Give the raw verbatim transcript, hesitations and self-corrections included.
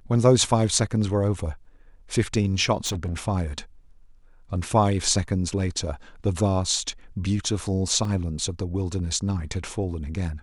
When those five seconds were over, fifteen shots had been fired, and five seconds later the vast, beautiful silence of the wilderness night had fallen again.